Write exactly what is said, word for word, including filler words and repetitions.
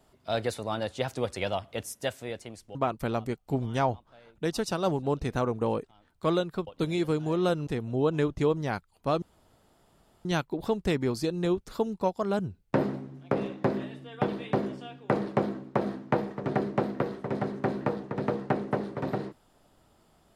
Bạn phải làm việc cùng nhau. Đấy chắc chắn là một môn thể thao đồng đội. Có lần không, tôi nghĩ với múa lân thể múa nếu thiếu âm nhạc, và âm nhạc cũng không thể biểu diễn nếu không có con lân.